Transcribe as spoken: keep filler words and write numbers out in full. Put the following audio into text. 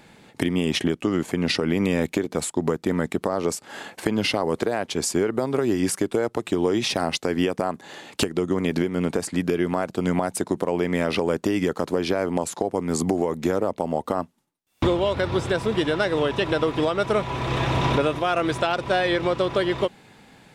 Pirmieji iš lietuvių finišo liniją kirtęs Skuba Team ekipažas finišavo trečias ir bendroje įskaitoje pakilo į šeštą vietą. Kiek daugiau nei dvi minutės lyderiui Martinui Macikui pralaimėję Žala teigia, kad važiavimas kopomis buvo gera pamoka. Galvojau, kad bus nesunkiai diena, galvoju, tiek nedaug kilometrų, bet atvarom į startą ir matau tokį kopą.